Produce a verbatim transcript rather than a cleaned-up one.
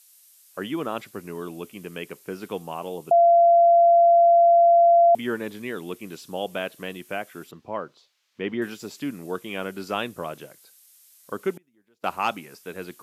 Are you an entrepreneur looking to make a physical model of a Maybe you're an engineer looking to small batch manufacture some parts. Maybe you're just a student working on a design project. Or it could be that you're just a hobbyist that has a